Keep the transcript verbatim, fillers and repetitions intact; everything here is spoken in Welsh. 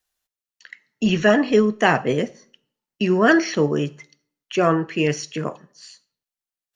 Ifan Huw Dafydd, Iwan Llwyd, John Pearce Jones.